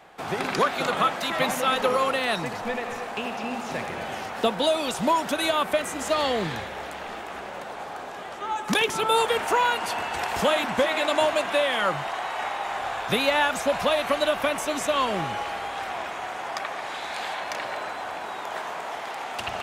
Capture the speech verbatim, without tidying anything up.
Working the puck deep inside their own end. Six minutes, eighteen seconds. The Blues move to the offensive zone. Makes a move in front. Played big in the moment there. The Avs will play it from the defensive zone.